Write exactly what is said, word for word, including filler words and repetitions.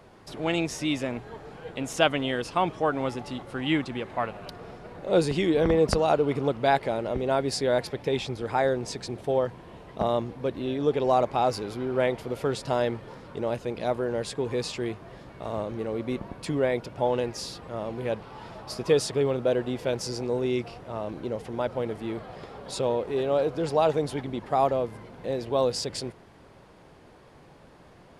Winning season in seven years, how important was it to, for you to be a part of that? It was a huge, I mean, it's a lot that we can look back on. I mean, obviously our expectations are higher than six and four, um, but you look at a lot of positives. We were ranked for the first time, you know, I think ever in our school history. Um, you know, we beat two ranked opponents. Um, we had statistically one of the better defenses in the league, um, you know, from my point of view. So, you know, there's a lot of things we can be proud of, as well as six and